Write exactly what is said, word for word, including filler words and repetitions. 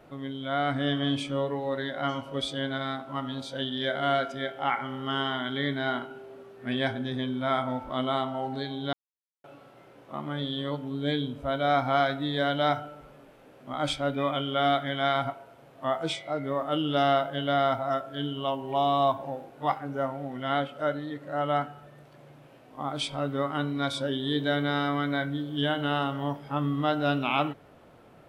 بالله من شرور أنفسنا ومن سيئات أعمالنا من يهده الله فلا مضل له ومن يضلل فلا هادي له وأشهد أن لا إله وأشهد أن لا إله إلا الله وحده لا شريك له وأشهد أن سيدنا ونبينا محمدًا عبده